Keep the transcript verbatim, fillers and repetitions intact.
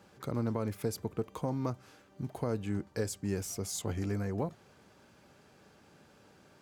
Kanuni ambayo ni facebook dot com mkwaju S B S Swahili, na iwapo